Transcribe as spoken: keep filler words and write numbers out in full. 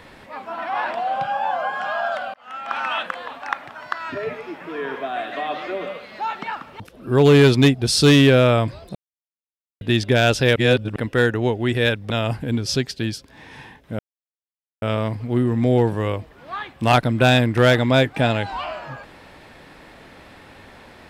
Safety clear by Bob Phillips. It really is neat to see uh, these guys have had compared to what we had uh, in the sixties. Uh, uh, we were more of a knock them down, drag them out kind of